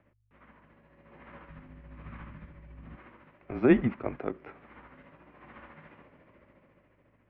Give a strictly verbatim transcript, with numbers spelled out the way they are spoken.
Зайди в контакт.